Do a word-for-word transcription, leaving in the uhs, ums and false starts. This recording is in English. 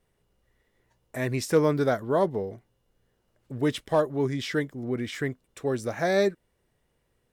and he's still under that rubble, which part will he shrink? Would he shrink towards the head?